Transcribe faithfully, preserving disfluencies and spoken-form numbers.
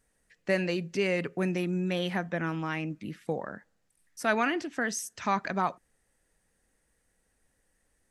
than they did when they may have been online before. So I wanted to first talk about